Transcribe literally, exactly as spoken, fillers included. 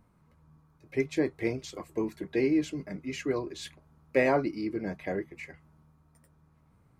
The picture it paints of both Judaism and Israel is barely even a caricature.